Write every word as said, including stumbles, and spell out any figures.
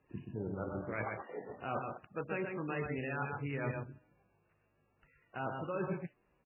Great. Uh, but thanks for making it out here. Uh, for those of